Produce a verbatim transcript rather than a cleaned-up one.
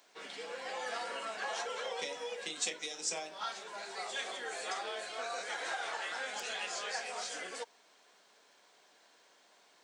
Okay, can you check the other side? Check your side.